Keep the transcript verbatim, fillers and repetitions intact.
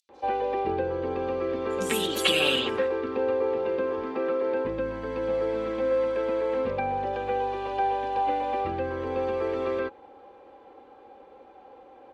Z-Game.